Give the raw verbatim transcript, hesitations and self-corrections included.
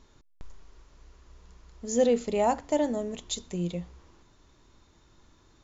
взрыв реактора номер четыре